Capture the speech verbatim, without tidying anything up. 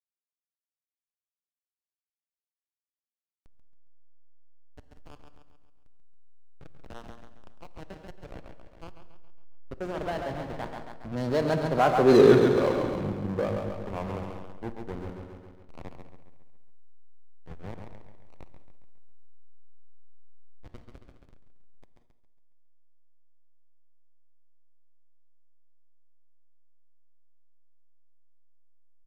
تظهر بقى الدهان بتاعتك من غير ما انت تبعت بي دي اف